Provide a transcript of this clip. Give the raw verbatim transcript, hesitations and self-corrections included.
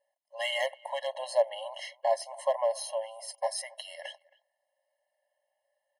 Leia cuidadosamente as informações a seguir.